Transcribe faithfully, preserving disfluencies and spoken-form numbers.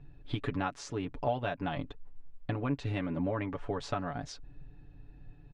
He could not sleep all that night, and went to him in the morning before sunrise.